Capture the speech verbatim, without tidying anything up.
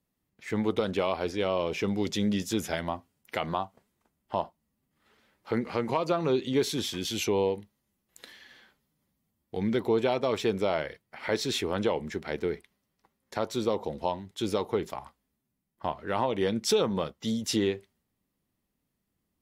宣布断交还是要宣布经济制裁吗？敢吗？齁，很很夸张的一个事实是说，我们的国家到现在还是喜欢叫我们去排队，他制造恐慌，制造匮乏，好，然后连这么低阶